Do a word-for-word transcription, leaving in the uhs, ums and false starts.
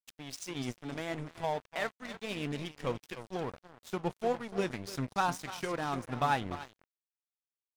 be seized from the man who called every game that he coached at Florida. So before reliving some classic showdowns in the Bayou,